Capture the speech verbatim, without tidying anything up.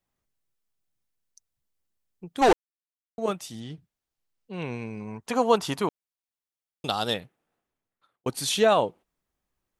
对我问题，嗯，这个问题对我不难诶，我只需要